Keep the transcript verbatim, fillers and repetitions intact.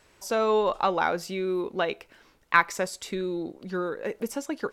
Also allows you like access to your, it says like your